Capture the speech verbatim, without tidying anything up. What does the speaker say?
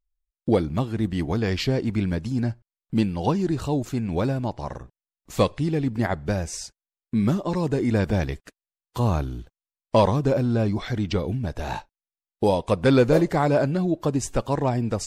والمغرب والعشاء بالمدينة من غير خوف ولا مطر. فقيل لابن عباس: ما أراد إلى ذلك؟ قال: أراد ألا يحرج أمته. وقد دل ذلك على أنه قد استقر عند